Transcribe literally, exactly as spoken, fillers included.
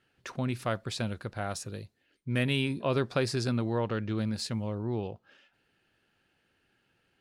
twenty-five percent of capacity. Many other places in the world are doing the similar rule.